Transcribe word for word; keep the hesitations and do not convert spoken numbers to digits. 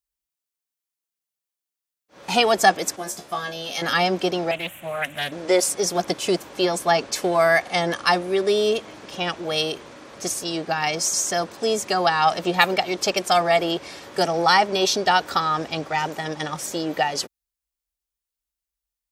Hey, what's up? It's Gwen Stefani, and I am getting ready for the This Is What the Truth Feels Like tour, and I really can't wait to see you guys. So please go out. If you haven't got your tickets already, go to live nation dot com and grab them, and I'll see you guys.